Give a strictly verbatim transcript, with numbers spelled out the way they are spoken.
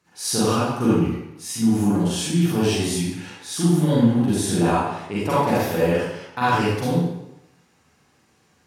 sera connu. Si nous voulons suivre Jésus, souvenons-nous de cela et tant qu'à faire, arrêtons